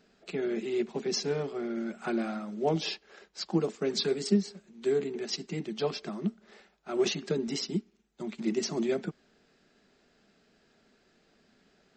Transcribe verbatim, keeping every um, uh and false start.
est professeur à la Walsh School of Foreign Services de l'université de Georgetown à Washington, D C. Donc il est descendu un peu